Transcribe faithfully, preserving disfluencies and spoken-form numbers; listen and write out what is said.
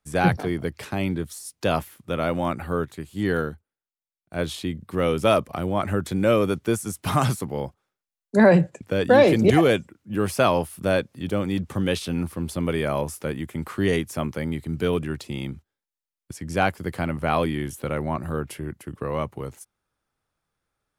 exactly the kind of stuff that I want her to hear as she grows up. I want her to know that this is possible. Right. That you right. can yes. do it yourself, that you don't need permission from somebody else, that you can create something, you can build your team. It's exactly the kind of values that I want her to to grow up with.